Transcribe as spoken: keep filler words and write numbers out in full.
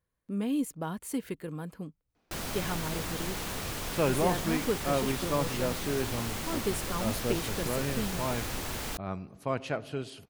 मैं इस बात से फ़िक्रमंद हूँ कि हमारे खरीद So last week uh, we started our series on और डिस्काउंट्स uh, पेश कर सकते हैं. Five, um, five chapters